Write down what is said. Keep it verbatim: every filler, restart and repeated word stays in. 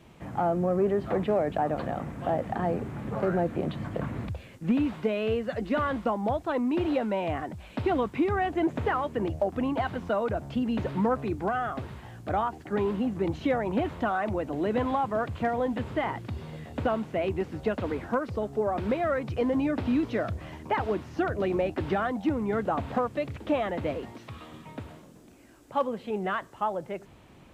Uh, more readers for George, I don't know, but I, they might be interested. These days, John's the multimedia man. He'll appear as himself in the opening episode of T V's Murphy Brown. But off-screen, he's been sharing his time with live-in lover Carolyn Bessette. Some say this is just a rehearsal for a marriage in the near future. That would certainly make John Junior the perfect candidate. Publishing, not politics.